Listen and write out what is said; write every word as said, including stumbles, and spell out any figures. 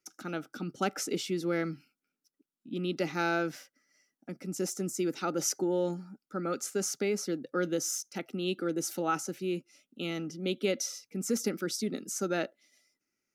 kind of complex issues where you need to have a consistency with how the school promotes this space or or this technique or this philosophy, and make it consistent for students so that